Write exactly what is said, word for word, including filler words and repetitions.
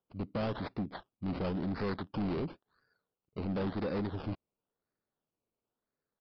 de basistitel die zijn inverted keywords. Dat is een beetje de enige